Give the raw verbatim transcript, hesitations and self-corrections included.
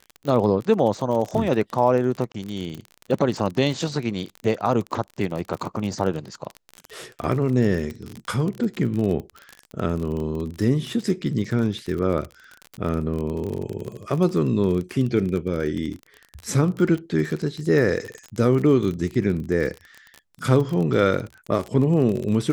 なるほど。でも、その本屋で買われるときに、やっぱりその電子書籍にであるかっていうのは一回確認されるんですか？あのね、買うときも、あの、電子書籍に関しては、あの、Amazon の Kindle の場合、サンプルという形でダウンロードできるんで、買う本が、あ、この本面白